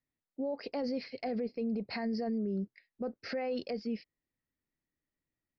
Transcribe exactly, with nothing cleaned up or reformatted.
Walk as if everything depends on me, but pray as if